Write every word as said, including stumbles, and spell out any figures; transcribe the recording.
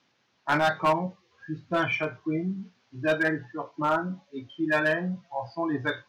Anna Camp, Justin Chatwin, Isabelle Fuhrman et Kyle Allen en sont les acteurs.